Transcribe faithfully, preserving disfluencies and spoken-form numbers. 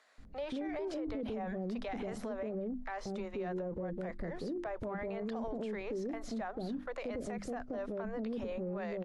Nature intended him to get his living, as do the other woodpeckers, by boring into old trees and stumps for the insects that live on the decaying wood.